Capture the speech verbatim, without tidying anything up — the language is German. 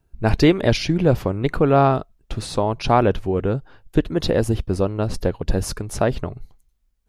Nachdem er Schüler von Nicolas Toussaint Charlet wurde, widmete er sich besonders der grotesken Zeichnung.